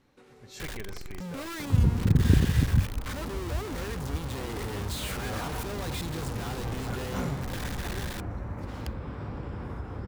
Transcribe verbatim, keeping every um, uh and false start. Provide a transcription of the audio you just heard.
It should get his feet up. Her D J is true. I feel like she just got a D J.